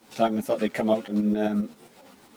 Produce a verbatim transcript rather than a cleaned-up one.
time I thought they'd come out and um,